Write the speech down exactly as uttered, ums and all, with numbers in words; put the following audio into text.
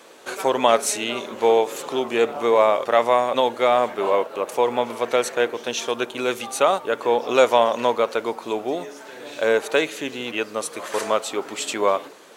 formacji, bo w klubie była prawa noga, była Platforma Obywatelska jako ten środek i Lewica jako lewa noga tego klubu. W tej chwili jedna z tych formacji opuściła